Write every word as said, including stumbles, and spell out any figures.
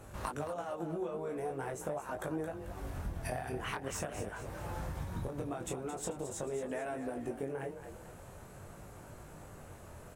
caqabadaha ugu waaweyn ee haysta waxa kamida ee xagga sharciga wadama joogna soddon sano iyo dheeraad baan deganahay